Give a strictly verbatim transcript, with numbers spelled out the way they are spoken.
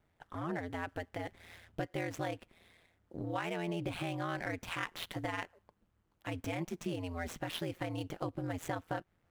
honor that, but the but there's like, why do I need to hang on or attach to that identity anymore, especially if I need to open myself up